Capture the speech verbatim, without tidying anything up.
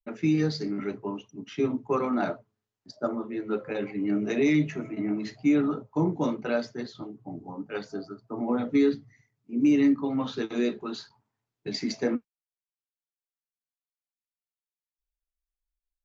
Fotografías en reconstrucción coronal. Estamos viendo acá el riñón derecho, el riñón izquierdo, con contrastes, son con contrastes de tomografías, y miren cómo se ve, pues, el sistema